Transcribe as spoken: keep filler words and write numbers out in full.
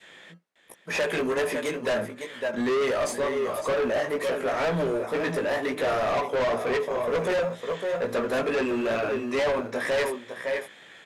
بشكل منافي جدا لاصلا افكار الاهلي بشكل عام وقيمه الاهلي كاقوى فريق في افريقيا. انت بتقابل الانديه وانت خايف